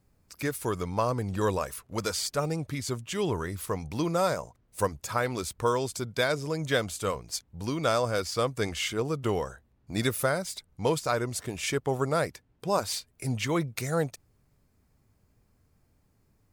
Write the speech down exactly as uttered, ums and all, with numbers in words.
Gift for the mom in your life with a stunning piece of jewelry from Blue Nile. From timeless pearls to dazzling gemstones, Blue Nile has something she'll adore. Need it fast? Most items can ship overnight. Plus, enjoy guaranteed